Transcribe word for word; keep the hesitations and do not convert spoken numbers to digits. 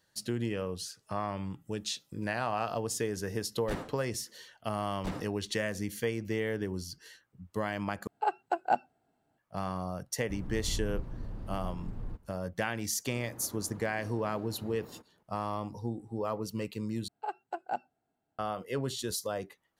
Studios, um, which now I, I would say is a historic place. Um, it was Jazzy Faye there. There was Brian Michael, uh, Teddy Bishop, um, uh, Donnie Scantz was the guy who I was with, um, who who I was making music. Um, it was just like